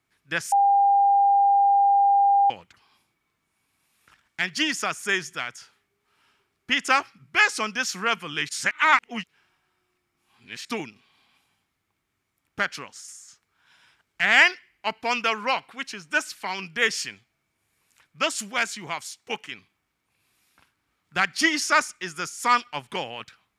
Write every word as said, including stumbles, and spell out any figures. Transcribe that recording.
the God. And Jesus says that, Peter, based on this revelation, ah, the stone, Petros, and upon the rock, which is this foundation, those words you have spoken, that Jesus is the Son of God,